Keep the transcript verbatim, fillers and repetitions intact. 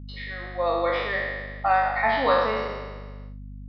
就是我我是呃还是我最